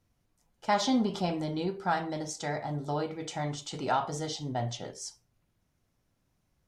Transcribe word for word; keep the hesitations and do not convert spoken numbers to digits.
Cashin became the new Prime Minister and Lloyd returned to the opposition benches.